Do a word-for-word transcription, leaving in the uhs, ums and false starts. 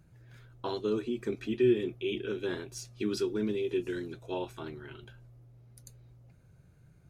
Although he competed in eight events, he was eliminated during the qualifying round.